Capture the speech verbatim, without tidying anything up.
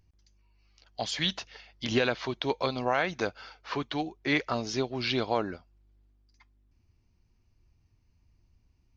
Ensuite, il y a la photo OnRide photo et un zéro G roll.